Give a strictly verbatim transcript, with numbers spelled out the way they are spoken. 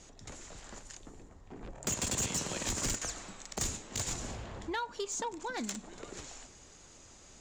No, he's so one.